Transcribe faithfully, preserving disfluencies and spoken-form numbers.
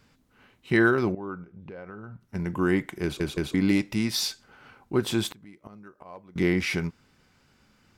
Here, the word debtor in the Greek is, is, is philitis, which is to be under obligation.